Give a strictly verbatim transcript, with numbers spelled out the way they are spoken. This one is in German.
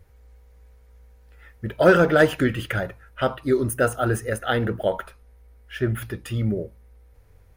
Mit eurer Gleichgültigkeit habt ihr uns das alles erst eingebrockt, schimpfte Timo.